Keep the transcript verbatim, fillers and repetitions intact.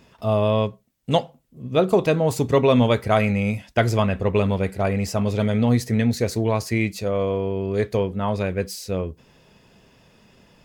Uh, no, veľkou témou sú problémové krajiny, takzvané problémové krajiny. Samozrejme, mnohí s tým nemusia súhlasiť. Uh, je to naozaj vec... Uh,